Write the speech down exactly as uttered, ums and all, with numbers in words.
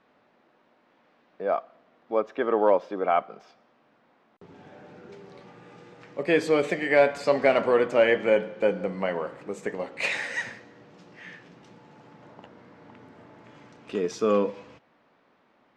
Yeah, let's give it a whirl, see what happens. Okay, so I think I got some kind of prototype that, that, that might work. Let's take a look. Okay, so